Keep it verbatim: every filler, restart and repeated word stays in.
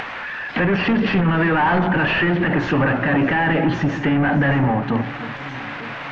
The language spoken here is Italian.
Per riuscirci non aveva altra scelta che sovraccaricare il sistema da remoto.